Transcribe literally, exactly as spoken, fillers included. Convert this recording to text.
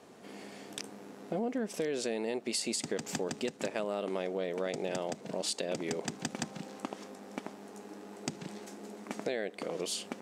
I wonder if there's an N P C script for "Get the hell out of my way right now, or I'll stab you." There it goes.